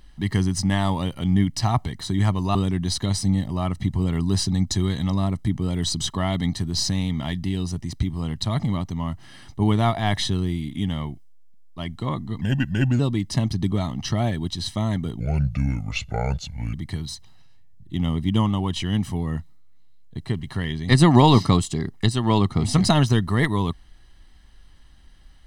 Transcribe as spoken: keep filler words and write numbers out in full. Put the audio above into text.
because it's now a, a new topic. So you have a lot that are discussing it, a lot of people that are listening to it, and a lot of people that are subscribing to the same ideals that these people that are talking about them are, but without actually, you know, like go, go maybe maybe they'll be tempted to go out and try it, which is fine, but one, do it responsibly, because, you know, if you don't know what you're in for, it could be crazy. It's a roller coaster. It's a roller coaster. Sometimes they're great roller